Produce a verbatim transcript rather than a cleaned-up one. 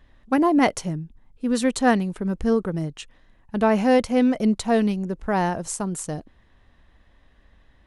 When I met him, he was returning from a pilgrimage, and I heard him intoning the prayer of sunset.